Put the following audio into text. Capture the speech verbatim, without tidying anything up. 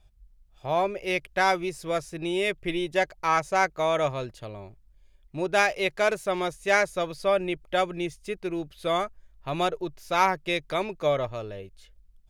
हम एकटा विश्वसनीय फ्रिजक आशा कऽ रहल छलहुँ, मुदा एकर समस्या सबसँ निपटब निश्चित रूपसँ हमर उत्साहकेँ कम कऽ रहल अछि।